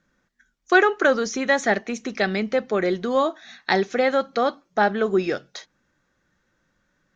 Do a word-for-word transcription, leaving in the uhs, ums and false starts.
Fueron producidas artísticamente por el dúo Alfredo Toth-Pablo Guyot.